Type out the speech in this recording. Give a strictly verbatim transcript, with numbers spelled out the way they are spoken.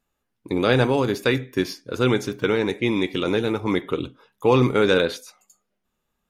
Ning naine voodis täitis ja sõlmitsid pelmeene kinni kella neljani hommikul, kolm ööd järjest.